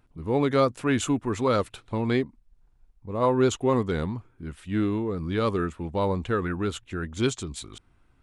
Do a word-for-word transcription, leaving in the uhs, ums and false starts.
We've only got three supers left, Tony, but I'll risk one of them if you and the others will voluntarily risk your existences.